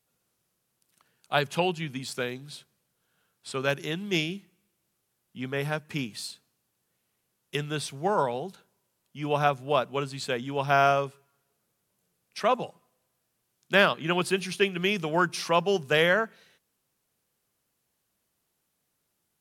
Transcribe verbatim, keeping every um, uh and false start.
I have told you these things so that in me you may have peace. In this world you will have what? What does he say? You will have trouble. Now, you know what's interesting to me? The word trouble there